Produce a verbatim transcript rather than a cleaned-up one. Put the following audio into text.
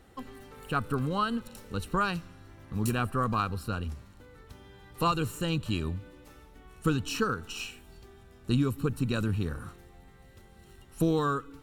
chapter one. Let's pray, and we'll get after our Bible study. Father, thank you for the church that you have put together here, for